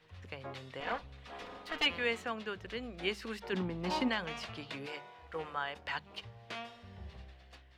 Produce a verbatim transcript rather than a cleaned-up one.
가 있는데요. 초대교회 성도들은 예수 그리스도를 믿는 신앙을 지키기 위해 로마의 박